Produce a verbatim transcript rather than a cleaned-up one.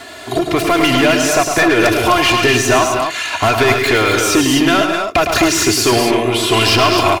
groupe familial s'appelle La Frange d'Elsa, avec euh, Céline, Patrice son, son gendre,